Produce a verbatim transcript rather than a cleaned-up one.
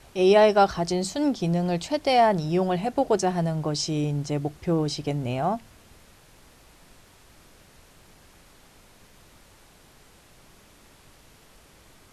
에이아이가 가진 순기능을 최대한 이용을 해보고자 하는 것이 이제 목표시겠네요.